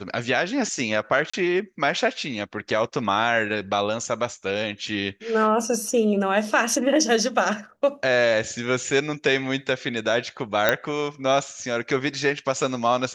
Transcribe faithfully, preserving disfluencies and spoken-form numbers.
A viagem, assim, é a parte mais chatinha, porque é alto mar, balança bastante. Nossa, sim, não é fácil viajar de barco. É, se você não tem muita afinidade com o barco, nossa senhora, o que eu vi de gente passando mal nessa